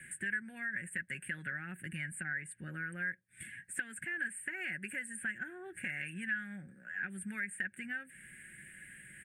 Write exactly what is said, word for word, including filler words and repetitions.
stood her more, except they killed her off. Again, sorry, spoiler alert. So it's kind of sad because it's like, oh, okay, you know, I was more accepting of